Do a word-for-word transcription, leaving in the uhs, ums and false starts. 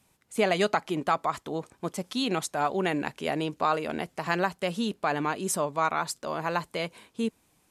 siellä jotakin tapahtuu, mutta se kiinnostaa unennäkijä niin paljon, että hän lähtee hiippailemaan isoon varastoon. Hän lähtee hiippailemaan